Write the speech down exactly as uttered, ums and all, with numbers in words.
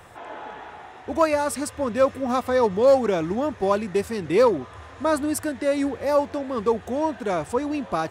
O Goiás respondeu com Rafael Moura, Luan Poli defendeu. Mas no escanteio, Elton mandou contra, foi o empate.